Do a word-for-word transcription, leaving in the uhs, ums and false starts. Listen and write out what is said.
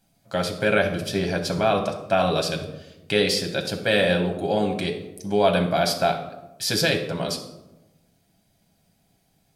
kai sä perehdyt siihen, että sä vältät tällaisen keissit, että se P E-luku onkin vuoden päästä se seitsemän.